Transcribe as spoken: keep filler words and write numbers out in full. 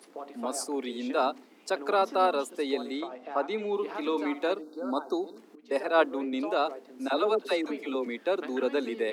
ಮಸ್ಸೂರಿಯಿಂದ ಚಕ್ರಾತಾ ರಸ್ತೆಯಲ್ಲಿ ಹದಿಮೂರು ಕಿಲೋಮೀಟರ್ ಮತ್ತು ಡೆಹ್ರಾಡೂನ್ನಿಂದ ನಲವತ್ತೈದು ಕಿಲೋಮೀಟರ್ ದೂರದಲ್ಲಿದೆ.